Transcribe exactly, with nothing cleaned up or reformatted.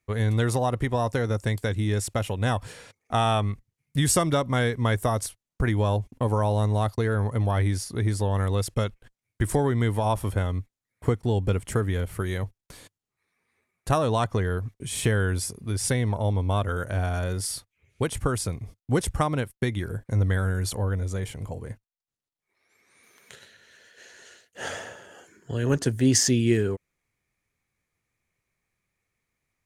And there's a lot of people out there that think that he is special. Now, um, you summed up my my thoughts pretty well overall on Locklear and, and why he's he's low on our list. But before we move off of him, quick little bit of trivia for you. Tyler Locklear shares the same alma mater as which person, which prominent figure in the Mariners organization, Colby? Well, he went to V C U.